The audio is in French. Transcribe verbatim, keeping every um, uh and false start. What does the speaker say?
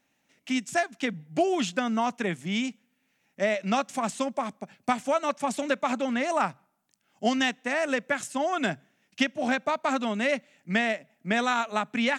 qui, qui bouge dans notre vie, eh, notre façon, par, parfois notre façon de pardonner là. On était les personnes qui ne pourraient pas pardonner, mais, mais la, la prière